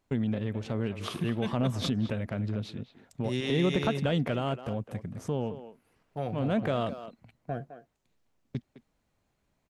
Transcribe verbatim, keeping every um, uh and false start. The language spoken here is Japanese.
みんな英語喋れるし、英語話すしみたいな感じだし、もう英語って価値ないんかなって思ったけど、そう、まあなんか、